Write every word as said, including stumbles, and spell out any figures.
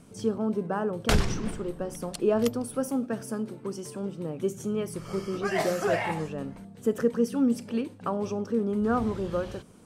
tirant des balles en caoutchouc sur les passants et arrêtant soixante personnes pour possession de vinaigre, destinées à se protéger des gaz lacrymogènes. Cette répression musclée a engendré une énorme révolte